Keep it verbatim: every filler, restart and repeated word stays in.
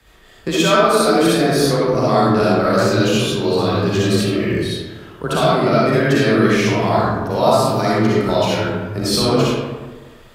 It should help us understand the scope of the harm done by residential schools on Indigenous communities. We're talking about intergenerational harm, the loss of language and culture, and so much